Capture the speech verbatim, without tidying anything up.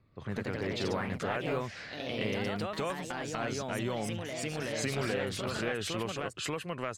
תוכנית הכלכלית של וויינט רדיו. טוב, אז היום, שימו לב, אחרי שלוש מאות